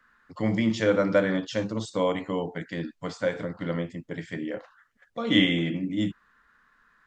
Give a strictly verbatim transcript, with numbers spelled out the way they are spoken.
convincere ad andare nel centro storico perché puoi stare tranquillamente in periferia. Poi